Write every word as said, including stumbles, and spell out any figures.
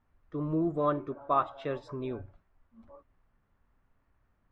to move on to pastures new.